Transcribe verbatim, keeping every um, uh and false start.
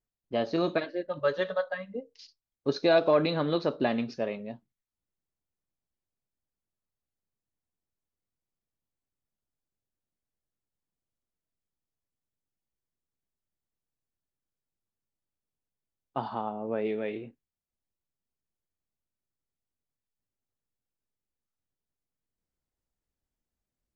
जैसे वो पैसे का बजट बताएंगे, उसके अकॉर्डिंग हम लोग सब प्लानिंग्स करेंगे। हाँ वही वही।